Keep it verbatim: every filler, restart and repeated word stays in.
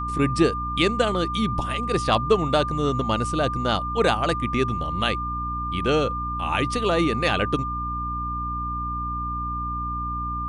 Fridge എന്താണ് ഈ ഭയങ്കര ശബ്ദമുണ്ടാക്കുന്നതെന്ന് മനസ്സിലാക്കുന്ന ഒരാളെ കിട്ടിയത് നന്നായി. ഇത് ആഴ്ചകളായി എന്നെ അലട്ടുന്നു.